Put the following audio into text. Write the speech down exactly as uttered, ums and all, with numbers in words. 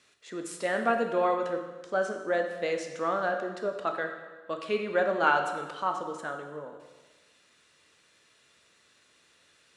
She would stand by the door with her pleasant red face drawn up into a pucker, while Katie read aloud some impossible-sounding rule.